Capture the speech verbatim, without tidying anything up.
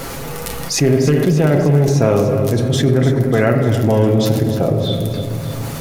Si el efecto ya ha comenzado, es posible recuperar los módulos afectados.